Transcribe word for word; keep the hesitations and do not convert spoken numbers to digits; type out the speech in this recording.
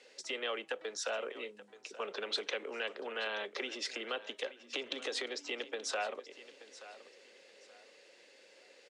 tiene ahorita pensar en que, bueno, tenemos el cambio, una, una crisis climática? ¿Qué implicaciones tiene pensar